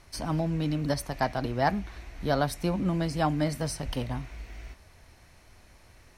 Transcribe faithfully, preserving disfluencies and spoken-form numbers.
amb un mínim destacat a l'hivern, i a l'estiu només hi ha un mes de sequera.